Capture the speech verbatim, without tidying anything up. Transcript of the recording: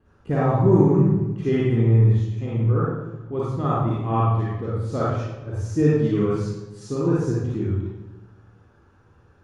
Calhoun, chafing in his chamber, was not the object of such assiduous solicitude.